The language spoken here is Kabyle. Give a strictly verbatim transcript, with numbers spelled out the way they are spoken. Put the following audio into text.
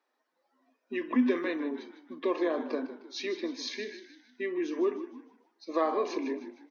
Yewwi-d amaynut n ddurt iɛeddan s yiwet n tesfift i uzwel "Tbeɛdeḍ fell-i".